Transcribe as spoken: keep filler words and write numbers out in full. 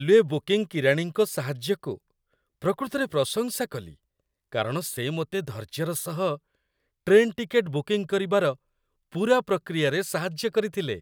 Railway booking କିରାଣୀଙ୍କ ସାହାଯ୍ୟକୁ ପ୍ରକୃତରେ ପ୍ରଶଂସା କଲି, କାରଣ ସେ ମୋତେ ଧୈର୍ଯ୍ୟର ସହ ଟ୍ରେନ୍ ଟିକେଟ୍ ବୁକିଂ କରିବାର ପୂରା ପ୍ରକ୍ରିୟାରେ ସାହାଯ୍ୟ କରିଥିଲେ।